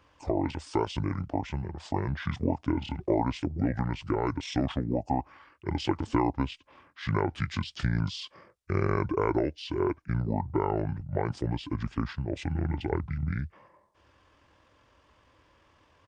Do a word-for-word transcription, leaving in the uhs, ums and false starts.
Kara is a fascinating person and a friend. She's worked as an artist, a wilderness guide, a social worker, and a psychotherapist. She now teaches teens and adults at Inward Bound Mindfulness Education, also known as I B M E.